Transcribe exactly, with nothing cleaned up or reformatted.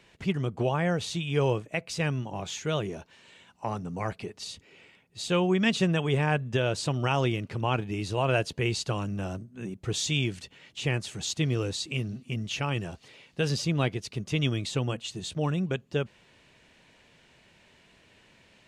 Peter McGuire, C E O of X M Australia, on the markets. So we mentioned that we had uh, some rally in commodities. A lot of that's based on uh, the perceived chance for stimulus in, in China. Doesn't seem like it's continuing so much this morning, but... Uh,